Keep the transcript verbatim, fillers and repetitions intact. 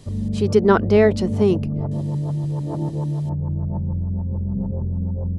She did not dare to think.